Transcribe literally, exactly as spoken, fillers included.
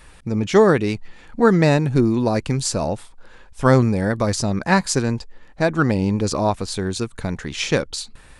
The majority were men who, like himself, thrown there by some accident, had remained as officers of country ships.